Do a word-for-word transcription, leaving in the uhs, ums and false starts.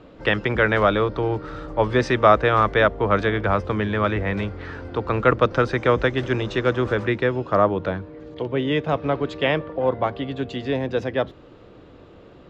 Camping करने वाले हो तो ऑब्वियस ही बात है वहाँ पे आपको हर जगह घास तो मिलने वाली है नहीं, तो कंकड़ पत्थर से क्या होता है कि जो नीचे का जो फैब्रिक है वो ख़राब होता है। तो भाई ये था अपना कुछ कैंप, और बाकी की जो चीज़ें हैं जैसा कि आप